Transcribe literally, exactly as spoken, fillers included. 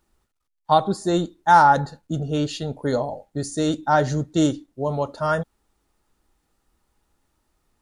How to say add in Haitian Creole? You say ajouter. One more time.